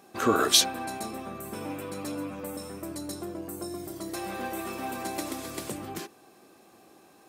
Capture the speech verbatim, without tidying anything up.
curves.